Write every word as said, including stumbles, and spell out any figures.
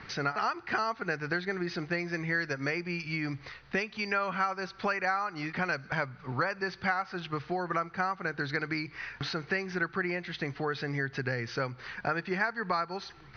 And I'm confident that there's going to be some things in here that maybe you think you know how this played out and you kind of have read this passage before, but I'm confident there's going to be some things that are pretty interesting for us in here today. So um, if you have your Bibles,